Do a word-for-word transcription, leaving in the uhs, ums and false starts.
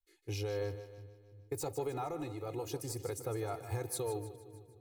že keď sa povie Národné divadlo, všetci si predstavia hercov,